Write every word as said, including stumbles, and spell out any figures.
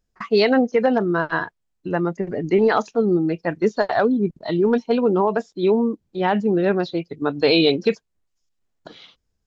احيانا كده لما لما بتبقى الدنيا اصلا مكردسه قوي، بيبقى اليوم الحلو ان هو بس يوم يعدي من غير مشاكل مبدئيا كده.